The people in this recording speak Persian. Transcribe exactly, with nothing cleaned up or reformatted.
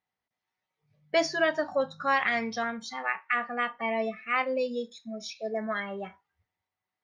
به صورت خودکار انجام شود، اغلب برای حل یک مشکل معین.